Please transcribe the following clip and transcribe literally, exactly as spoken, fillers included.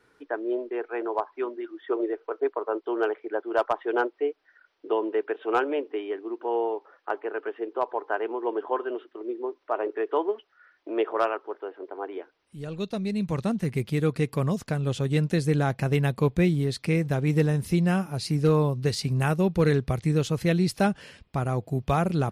y también de renovación, de ilusión y de fuerza, y por tanto una legislatura apasionante, donde personalmente y el grupo al que represento aportaremos lo mejor de nosotros mismos para entre todos mejorar al puerto de Santa María. Y algo también importante que quiero que conozcan los oyentes de la cadena COPE, y es que David de la Encina ha sido designado por el Partido Socialista para ocupar la